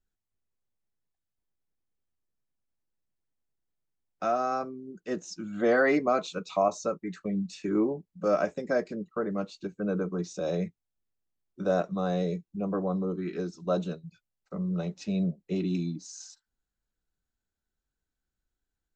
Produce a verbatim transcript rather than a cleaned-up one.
Um, it's very much a toss-up between two, but I think I can pretty much definitively say that my number one movie is Legend from nineteen eighty-seven,